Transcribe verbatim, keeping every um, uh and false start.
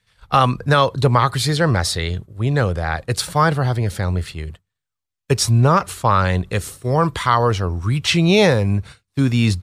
Um, now, democracies are messy. We know that. It's fine for having a family feud. It's not fine if foreign powers are reaching in through these